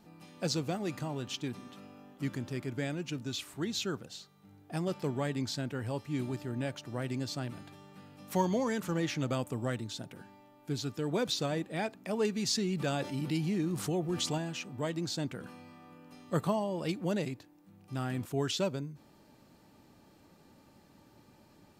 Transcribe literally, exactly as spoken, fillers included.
As a Valley College student, you can take advantage of this free service and let the Writing Center help you with your next writing assignment. For more information about the Writing Center, visit their website at lavc.edu forward slash Writing Center or call eight one eight, nine four seven,